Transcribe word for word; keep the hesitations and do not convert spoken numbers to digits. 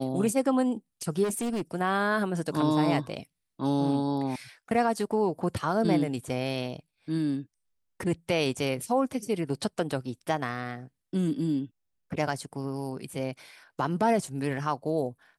우리 세금은 저기에 쓰이고 있구나 하면서 또 감사해야 어, 돼. 어, 음. 그래가지고 그 다음에는 음, 이제 음, 그때 이제 서울 택시를 놓쳤던 적이 있잖아. 음, 음, 그래가지고 이제 만반의 준비를 하고